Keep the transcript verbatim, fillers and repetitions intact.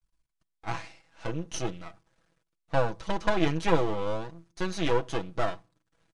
哎，很准啊！哦，偷偷研究我，真是有准到。